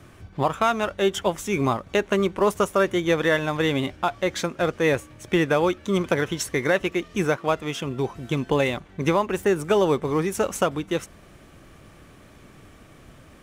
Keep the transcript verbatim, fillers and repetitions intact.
Warhammer Age of Sigmar — это не просто стратегия в реальном времени, а экшен эр ти эс с передовой кинематографической графикой и захватывающим дух геймплеем, где вам предстоит с головой погрузиться в события в